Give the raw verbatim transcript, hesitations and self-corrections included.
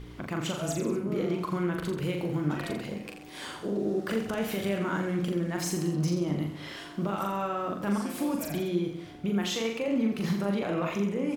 كم شخص بيقول بيقول لك هون مكتوب هيك وهون مكتوب هيك، وكل طائفة غير ما أنه يمكن من نفس الديانة. بقى تما نفوت بمشاكل يمكن الطريقة الوحيدة